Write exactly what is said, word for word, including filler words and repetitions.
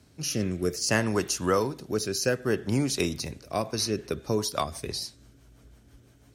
In conjunction with Sandwich Road was a separate newsagent opposite the post office.